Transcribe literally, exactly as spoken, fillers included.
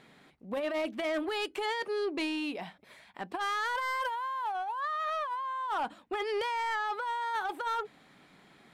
Way back then we couldn't be apart at all. We never thought